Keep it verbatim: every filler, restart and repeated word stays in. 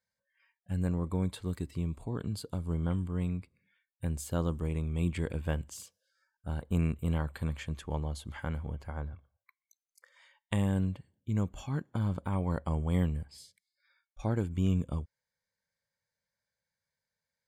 And then we're going to look at the importance of remembering and celebrating major events uh, in, in our connection to Allah subhanahu wa ta'ala. And, you know, part of our awareness, part of being aware,